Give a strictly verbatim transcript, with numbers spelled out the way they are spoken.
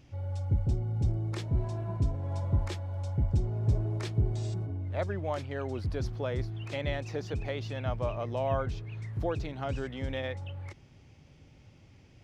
Everyone here was displaced in anticipation of a, a large fourteen hundred unit